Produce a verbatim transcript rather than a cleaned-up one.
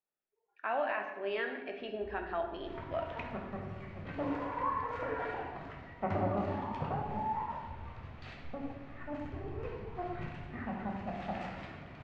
I will ask Liam if he can come help me look.